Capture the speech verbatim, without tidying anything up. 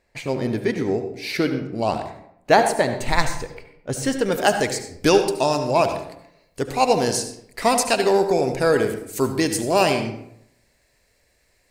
rational individual shouldn't lie. That's fantastic. A system of ethics built on logic. The problem is, Kant's categorical imperative forbids lying